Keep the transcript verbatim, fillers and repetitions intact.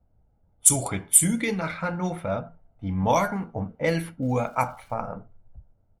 Suche Züge nach Hannover, die morgen um elf Uhr abfahren.